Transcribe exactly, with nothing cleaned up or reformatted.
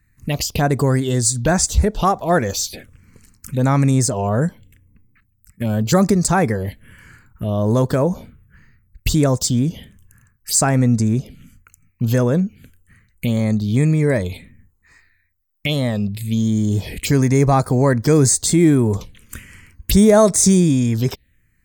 Next category is Best Hip Hop Artist. The nominees are uh, Drunken Tiger, uh, Loco, P L T, Simon D, Villain, and Yoonmi Ray. And the Truly Daebak Award goes to P L T.